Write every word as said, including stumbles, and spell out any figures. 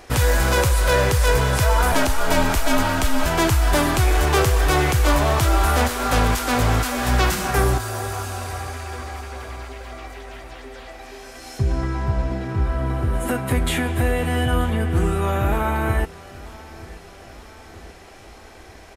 The picture painted on your blue eyes.